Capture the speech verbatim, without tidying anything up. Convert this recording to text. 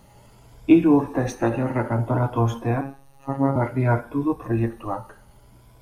Hiru urtez tailerrak antolatu ostean, forma berria hartu du proiektuak.